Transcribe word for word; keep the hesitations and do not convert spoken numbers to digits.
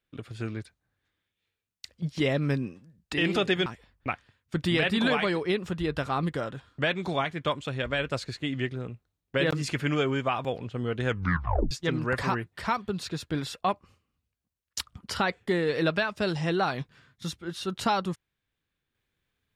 lidt for tidligt. Ja, men... Det... Ændrer det ved... Nej. Nej. Fordi at de løber korrekte... jo ind, fordi at Daramy gør det. Hvad er den korrekte dom så her? Hvad er det, der skal ske i virkeligheden? Hvad er det, Jamen... de skal finde ud af ude i varvognen, som jo er det her... Jamen, referee? Ka- kampen skal spilles om. Træk, øh, eller i hvert fald halvleg. Så, så tager du